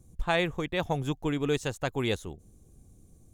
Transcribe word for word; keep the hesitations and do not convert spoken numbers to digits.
ৱাই-ফাইৰ সৈতে সংযোগ কৰিবলৈ চেষ্টা কৰি আছোঁ।